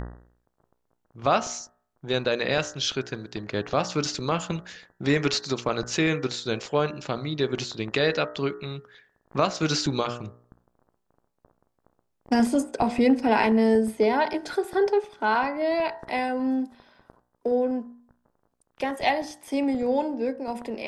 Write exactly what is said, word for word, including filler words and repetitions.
Was wären deine ersten Schritte mit dem Geld? Was würdest du machen? Wem würdest du davon erzählen? Würdest du deinen Freunden, Familie, würdest du den Geld abdrücken? Was würdest du machen? Das ist auf jeden Fall eine sehr interessante Frage. Ähm, und ganz ehrlich, zehn Millionen wirken auf den